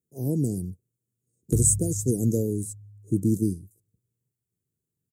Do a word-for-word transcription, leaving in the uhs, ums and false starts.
all men, but especially on those who believe.